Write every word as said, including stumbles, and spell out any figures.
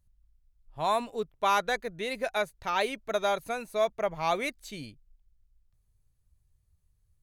हम उत्पादक दीर्घस्थायी प्रदर्शनसँ प्रभावित छी।